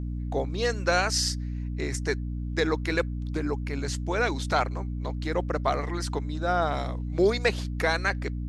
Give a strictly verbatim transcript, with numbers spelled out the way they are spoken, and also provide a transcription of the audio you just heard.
comiendas este, de, lo que le, de lo que les pueda gustar, ¿no? No quiero prepararles comida muy mexicana que